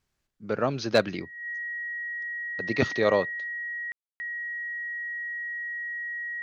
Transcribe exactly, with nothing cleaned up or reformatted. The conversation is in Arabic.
بالرمز دبليو. اديك اختيارات: